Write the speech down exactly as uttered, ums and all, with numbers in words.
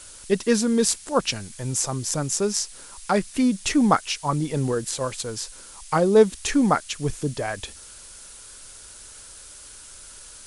It is a misfortune in some senses. I feed too much on the inward sources. I live too much with the dead.